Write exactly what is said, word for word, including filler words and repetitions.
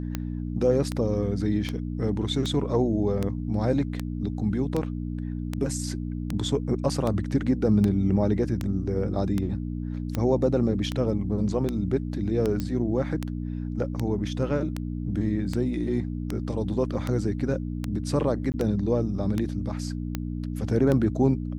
ده يا اسطى زي ش- بروسيسور او معالج للكمبيوتر، بس بس- اسرع بكتير جدا من المعالجات ال- العاديه. فهو بدل ما بيشتغل بنظام البت اللي هي زيرو واحد، لا هو بيشتغل بزي ايه، ترددات او حاجه زي كده، بتسرع جدا اللي هو عمليه البحث. فتقريبا بيكون